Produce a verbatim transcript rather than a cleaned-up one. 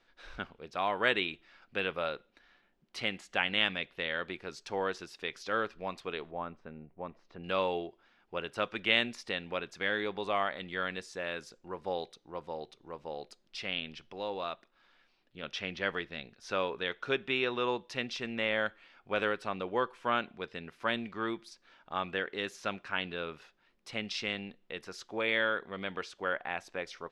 it's already a bit of a tense dynamic there because Taurus is fixed Earth, wants what it wants and wants to know what it's up against and what its variables are. And Uranus says revolt, revolt, revolt, change, blow up, you know, change everything. So there could be a little tension there, whether it's on the work front, within friend groups. Um, there is some kind of tension. It's a square. Remember, square aspects